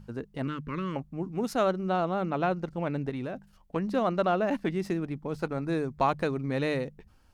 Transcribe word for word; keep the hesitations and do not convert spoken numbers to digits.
அது ஏன்னா படம் மு முழுசா இருந்தாலும் நல்லா இருந்திருக்குமா என்னன்னு தெரியல. கொஞ்சம் வந்தனால விஜய் சேதுபதி போஸ்டர் வந்து பார்க்க உண்மையிலே